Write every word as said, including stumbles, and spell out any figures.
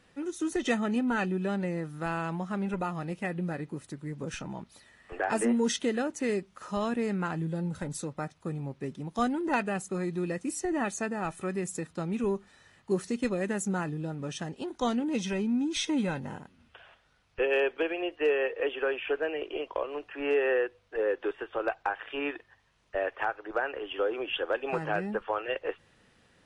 امروز روز جهانی معلولانه و ما همین رو بهانه کردیم برای گفتگوی با شما. بله. از مشکلات کار معلولان میخوایم صحبت کنیم و بگیم. قانون در دستگاه‌های دولتی سه درصد افراد استخدامی رو گفته که باید از معلولان باشن. این قانون اجرایی میشه یا نه؟ ببینید اجرایی شدن این قانون توی دو سه سال اخیر تقریبا اجرایی میشه، ولی بله. متاسفانه